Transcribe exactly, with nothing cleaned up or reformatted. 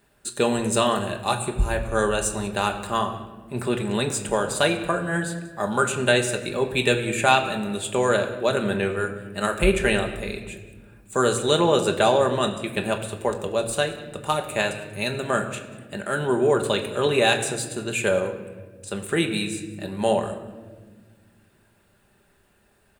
goings-on at Occupy Pro Wrestling dot com, including links to our site partners, our merchandise at the O P W shop and in the store at What a Maneuver, and our Patreon page. For as little as a dollar a month, you can help support the website, the podcast, and the merch, and earn rewards like early access to the show, some freebies, and more.